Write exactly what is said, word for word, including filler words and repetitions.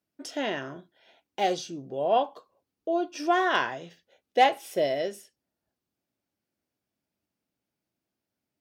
town as you walk or drive that says